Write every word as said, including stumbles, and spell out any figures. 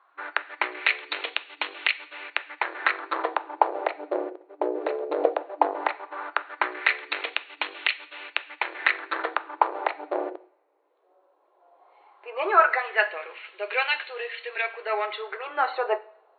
W imieniu organizatorów, do grona których w tym roku dołączył Gminny Ośrodek